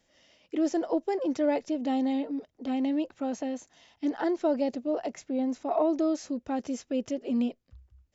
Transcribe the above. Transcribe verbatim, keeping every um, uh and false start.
It was an open, interactive, dynam- dynamic process, an unforgettable experience for all those who participated in it.